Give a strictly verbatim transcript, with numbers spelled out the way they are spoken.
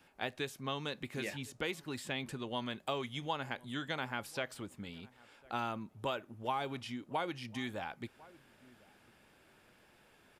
at this moment, because yeah. he's basically saying to the woman, "Oh, you want to have, you're going to have sex with me, um, but why would you? Why would you do that?" Be